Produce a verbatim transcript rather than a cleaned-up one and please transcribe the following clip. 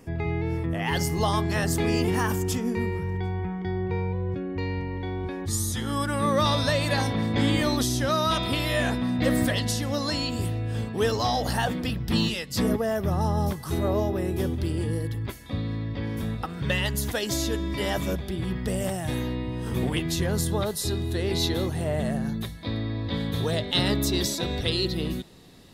as long as we have to. Sooner or later, you'll show up here. Eventually, we'll all have big beards. Yeah, we're all growing a beard. A man's face should never be bare. We just want some facial hair. We're anticipating